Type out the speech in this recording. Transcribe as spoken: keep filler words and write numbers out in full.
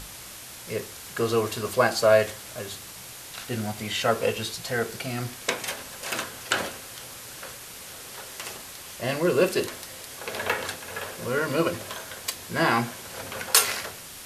it goes over to the flat side. I just didn't want these sharp edges to tear up the cam. And we're lifted. We're moving. Now,